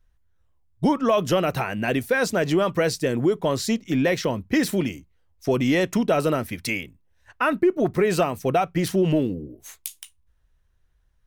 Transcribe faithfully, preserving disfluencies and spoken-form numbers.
Goodluck Jonathan na the first Nigerian president wey concede election peacefully for the year two thousand fifteen, and people praise am for that peaceful move.